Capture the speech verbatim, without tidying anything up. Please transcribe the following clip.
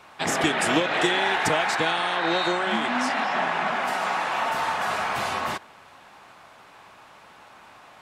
Haskins looking, touchdown Wolverines.